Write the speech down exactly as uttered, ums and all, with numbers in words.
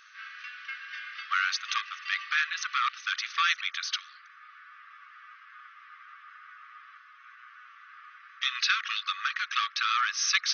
whereas the top of Big Ben is about thirty-five meters tall. In total, the Mega Clock Tower is six